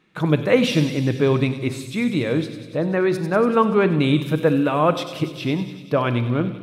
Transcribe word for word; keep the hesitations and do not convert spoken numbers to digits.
accommodation in the building is studios, then there is no longer a need for the large kitchen, dining room,